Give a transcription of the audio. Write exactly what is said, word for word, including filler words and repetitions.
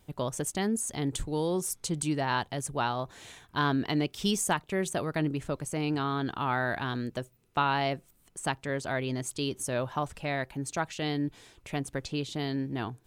technical assistance and tools to do that as well. Um, and the key sectors that we're going to be focusing on are um, the five sectors already in the state. So healthcare, construction, transportation, no,